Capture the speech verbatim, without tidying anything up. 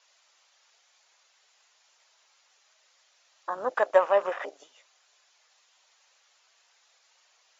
А ну-ка давай выходи.